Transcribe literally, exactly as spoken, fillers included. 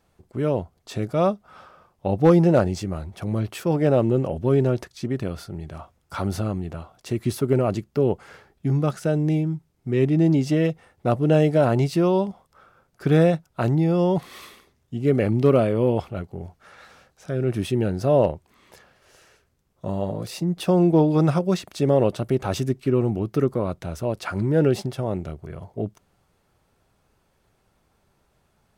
고요. 제가 어버이는 아니지만 정말 추억에 남는 어버이날 특집이 되었습니다. 감사합니다. 제 귓속에는 아직도 윤 박사님, 메리는 이제 나쁜 아이가 아니죠? 그래, 안녕. 이게 맴돌아요. 라고 사연을 주시면서 어, 신청곡은 하고 싶지만 어차피 다시 듣기로는 못 들을 것 같아서 장면을 신청한다고요. 오...